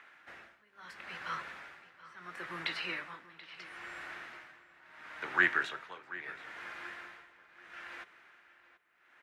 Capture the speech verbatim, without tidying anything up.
We lost people. Some of the wounded here won't wounded here. The Reapers are close. Reapers.